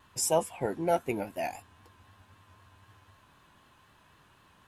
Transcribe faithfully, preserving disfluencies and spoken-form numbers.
I myself heard nothing of that.